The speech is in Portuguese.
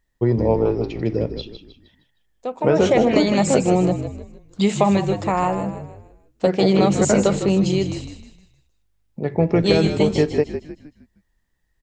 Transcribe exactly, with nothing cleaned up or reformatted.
ou novas atividades. Então, como Mas eu é chego nele na segunda, de forma educada, para que ele não se sinta ofendido? É E complicado ele porque tem. tem,